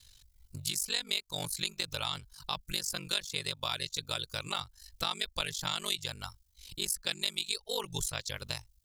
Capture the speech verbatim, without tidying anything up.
जिसलै में काउंसलिंग दे दरान अपने संघर्शें दे बारे च गल्ल करना तां में परेशान होई जन्नां। इस कन्नै मिगी होर गुस्सा चढ़दा ऐ।